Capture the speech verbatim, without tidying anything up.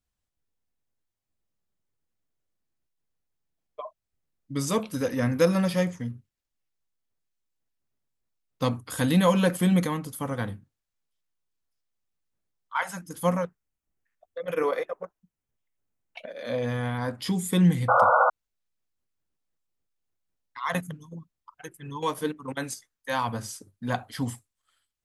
بالظبط، ده يعني ده اللي انا شايفه يعني. طب خليني اقول لك فيلم كمان تتفرج عليه. عايزك تتفرج على الافلام الروائيه برضه. آه هتشوف فيلم هيبتا. عارف ان هو عارف ان هو فيلم رومانسي بتاع، بس لا شوف.